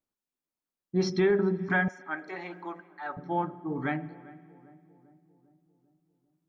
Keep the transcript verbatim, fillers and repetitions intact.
He stayed with friends until he could afford to rent.